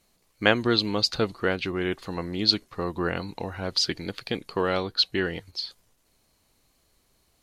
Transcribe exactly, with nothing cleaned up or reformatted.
Members must have graduated from a music program or have significant chorale experience.